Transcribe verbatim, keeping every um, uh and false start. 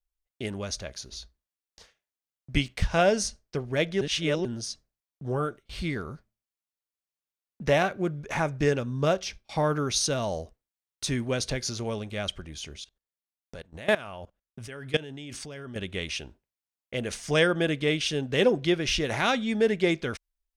in West Texas. Because the regulations weren't here, that would have been a much harder sell to West Texas oil and gas producers. But now they're going to need flare mitigation. And if flare mitigation, they don't give a shit how you mitigate their